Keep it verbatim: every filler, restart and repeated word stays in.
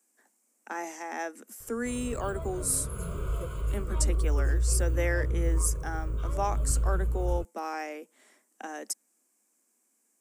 I have three articles in particular. So there is um, a Vox article by uh,